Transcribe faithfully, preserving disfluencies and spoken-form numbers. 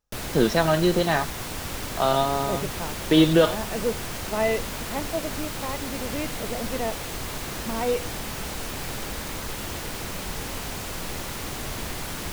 Thử xem nó như thế nào. Äh, tìm được. Ja, also, weil du kannst doch so viel fragen, wie du willst. Also entweder mal